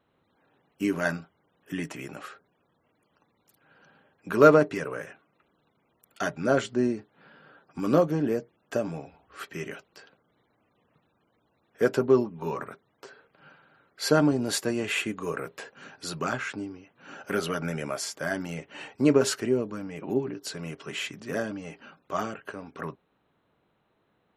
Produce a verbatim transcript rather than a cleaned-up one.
Иван Литвинов. Глава первая. Однажды, много лет тому вперед. Это был город. Самый настоящий город, с башнями, разводными мостами, небоскребами, улицами и площадями, парком, прудом.